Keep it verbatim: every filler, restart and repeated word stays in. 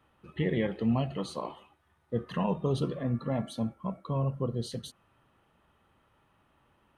Superior to Microsoft, the troll posed and grabbed some popcorn for the subs.